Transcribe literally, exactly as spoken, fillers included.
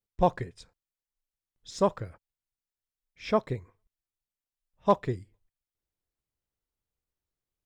pocket, soccer, shocking, hockey.